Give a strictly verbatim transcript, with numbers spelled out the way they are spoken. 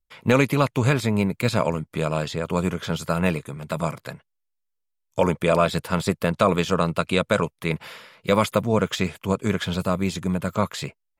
Ne oli tilattu Helsingin kesäolympialaisia tuhatyhdeksänsataaneljäkymmentä varten. Olympialaisethan sitten talvisodan takia peruttiin, ja vasta vuodeksi tuhatyhdeksänsataaviisikymmentäkaksi